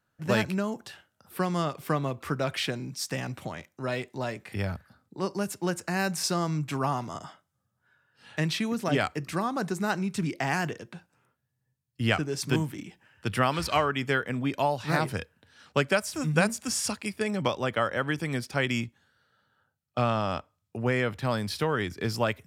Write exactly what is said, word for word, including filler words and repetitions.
that like, note from a from a production standpoint, right? Like, yeah, l- let's let's add some drama. And she was like, yeah. drama does not need to be added yeah, to this the, movie. The drama's already there, and we all have right. it. Like that's the mm-hmm. that's the sucky thing about like our everything is tidy uh, way of telling stories is like